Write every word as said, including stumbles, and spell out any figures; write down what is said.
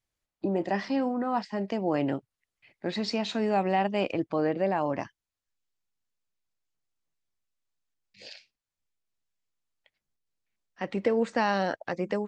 y me traje uno bastante bueno. No sé si has oído hablar de El poder de la hora. ¿A ti te gusta, a ti te